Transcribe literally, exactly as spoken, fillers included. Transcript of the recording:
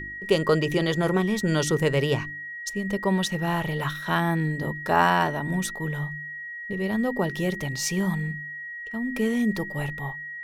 que en condiciones normales no sucedería. Siente cómo se va relajando cada músculo, liberando cualquier tensión que aún quede en tu cuerpo.